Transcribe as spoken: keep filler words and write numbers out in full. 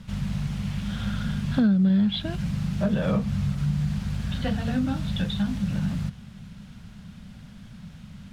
Hello, Marcia. Hello. Is that hello, Master? It sounded like.